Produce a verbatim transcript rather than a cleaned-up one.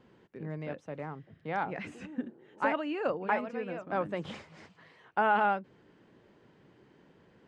booth. You're in the upside down. Yeah. Yes. So I, how about you? What, I, what about you? Oh, thank you. Uh,